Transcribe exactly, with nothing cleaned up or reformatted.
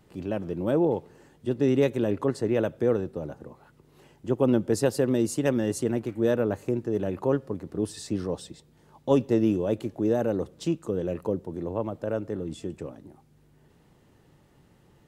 legislar de nuevo, yo te diría que el alcohol sería la peor de todas las drogas. Yo cuando empecé a hacer medicina me decían hay que cuidar a la gente del alcohol porque produce cirrosis. Hoy te digo, hay que cuidar a los chicos del alcohol porque los va a matar antes de los dieciocho años.